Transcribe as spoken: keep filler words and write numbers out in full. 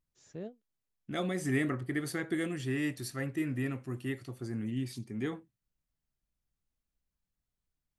Você Não, mas lembra, porque daí você vai pegando o jeito, você vai entendendo por que que eu tô fazendo isso, entendeu?